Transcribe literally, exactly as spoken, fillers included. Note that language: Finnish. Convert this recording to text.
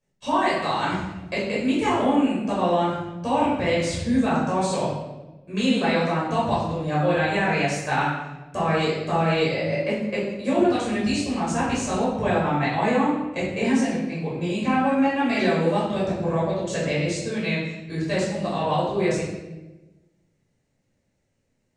haetaan, että et mikä on tavallaan tarpeeksi hyvä taso, millä jotain tapahtumia voidaan järjestää, tai, tai että et, joudutaanko me nyt istumaan säkissä loppuelämämme ajan, että eihän se nyt niin kuin niinkään voi mennä. Meille on luvattu, että kun rokotukset edistyy, niin yhteiskunta avautuu ja sitten